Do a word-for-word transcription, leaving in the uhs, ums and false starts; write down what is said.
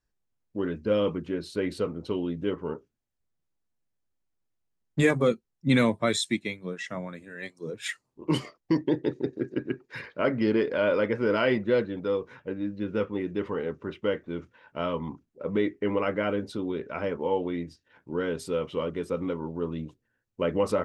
were to dub or just say something totally different. Yeah, but, you know, if I speak English, I want to hear English. I get it. Uh, like I said, I ain't judging, though. It's just definitely a different perspective. Um, I made, and when I got into it, I have always read stuff, so I guess I never really, like, once I